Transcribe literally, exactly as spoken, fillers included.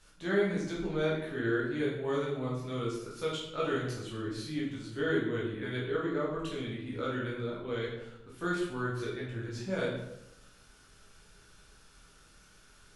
During his diplomatic career, he had more than once noticed that such utterances were received as very witty, and at every opportunity he uttered in that way the first words that entered his head.